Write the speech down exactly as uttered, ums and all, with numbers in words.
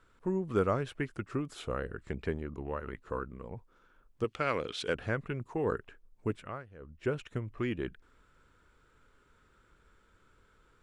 "Prove that I speak the truth, sire," continued the wily cardinal. "The palace at Hampton Court, which I have just completed,